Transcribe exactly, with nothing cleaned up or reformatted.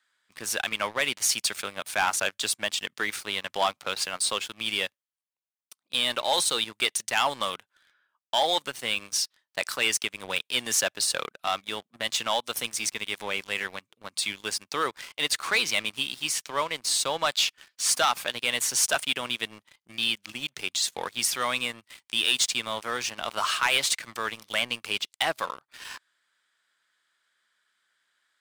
because I mean already the seats are filling up fast. I've just mentioned it briefly in a blog post and on social media. And also you'll get to download all of the things that Clay is giving away in this episode. Um, you'll mention all the things he's going to give away later when once you listen through. And it's crazy. I mean, he he's thrown in so much stuff. And again, it's the stuff you don't even need lead pages for. He's throwing in the H T M L version of the highest converting landing page ever.